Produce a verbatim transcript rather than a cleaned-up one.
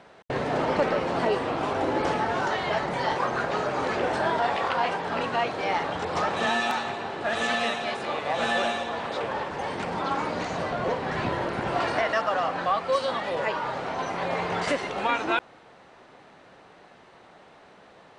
ちょっとはい。はい、紙書いて。え、だからバーコードの方。はい。お前ら